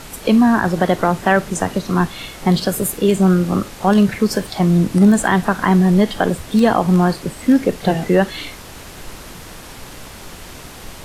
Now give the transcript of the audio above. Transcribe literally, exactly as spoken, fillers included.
immer, also bei der Brow Therapy sage ich immer, Mensch, das ist eh so ein, so ein All-Inclusive-Termin. Nimm es einfach einmal mit, weil es dir auch ein neues Gefühl gibt dafür. Ja.